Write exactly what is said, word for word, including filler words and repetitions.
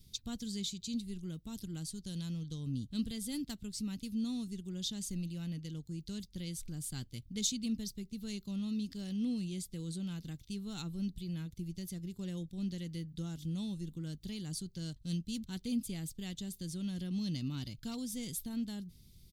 și patruzeci și cinci virgulă patru la sută în anul două mii. În prezent, aproximativ nouă virgulă șase milioane de locuitori trăiesc la sate. Deși din perspectivă economică nu este o zonă atractivă, având prin activități agricole o pondere de doar nouă virgulă trei la sută în P I B, atenția spre această zonă rămâne mare. Cauze: standard